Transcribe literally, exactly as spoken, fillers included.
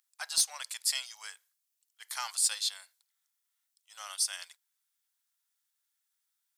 I just want to continue with the conversation. You know what I'm saying?